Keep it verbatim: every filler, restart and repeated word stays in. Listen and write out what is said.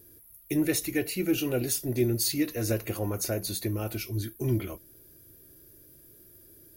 Investigative Journalisten denunziert er seit geraumer Zeit systematisch, um sie unglaubwürdig zu machen.